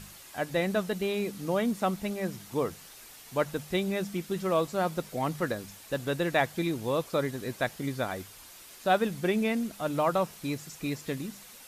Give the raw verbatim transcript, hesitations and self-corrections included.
At the end of the day, knowing something is good. But the thing is, people should also have the confidence that whether it actually works or it is, it's actually a hype. So I will bring in a lot of cases, case studies